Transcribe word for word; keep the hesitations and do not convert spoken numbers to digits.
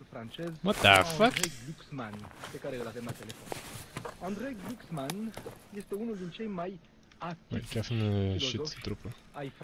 francez. What the fuck? Andrei Glucksmann, pe care îl avem la telefon. Andrei Glucksmann este unul din cei mai atipici filozofi ai